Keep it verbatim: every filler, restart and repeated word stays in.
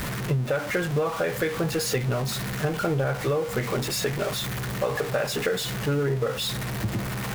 Inductors block high-frequency signals and conduct low-frequency signals, while capacitors do the reverse.